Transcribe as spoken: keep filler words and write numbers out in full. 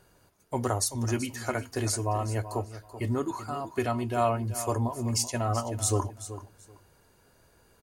Obraz může být charakterizován jako jednoduchá pyramidální forma umístěná na obzoru.